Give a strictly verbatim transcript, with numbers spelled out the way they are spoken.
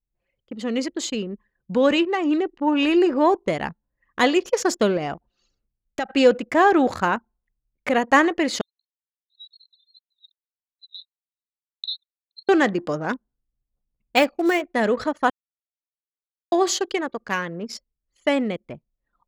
Και ψωνίζει από το Shein μπορεί να είναι πολύ λιγότερα. Αλήθεια σας το λέω. Τα ποιοτικά ρούχα κρατάνε περισσότερο τον αντίποδα. Έχουμε τα ρούχα φάσμα. Όσο και να το κάνεις, φαίνεται.